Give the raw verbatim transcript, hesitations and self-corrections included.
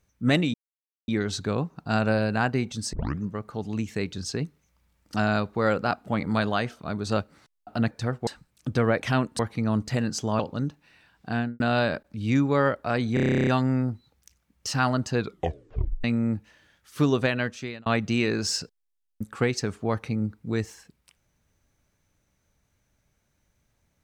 many years ago at an ad agency in Edinburgh called Leith Agency, uh, where at that point in my life, I was a an actor, direct account, working on Tenants Law Scotland, and uh, you were a young, talented, full of energy and ideas, creative, working with